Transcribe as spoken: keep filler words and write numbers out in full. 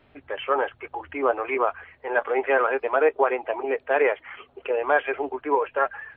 personas que cultivan oliva en la provincia de Albacete, más de cuarenta mil hectáreas, y que además es un cultivo que está